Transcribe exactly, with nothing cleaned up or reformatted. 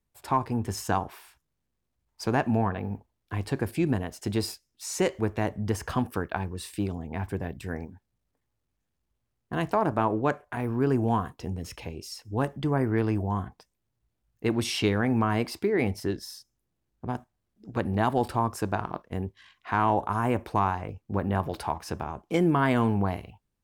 talking to self. So that morning, I took a few minutes to just sit with that discomfort I was feeling after that dream. And I thought about what I really want in this case. What do I really want? It was sharing my experiences about what Neville talks about and how I apply what Neville talks about in my own way.